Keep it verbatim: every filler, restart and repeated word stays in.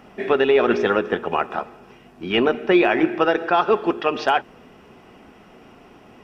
அழிப்பதிலே அவர் செலவழித்திருக்க மாட்டார். இனத்தை அழிப்பதற்காக குற்றம் சாட்டி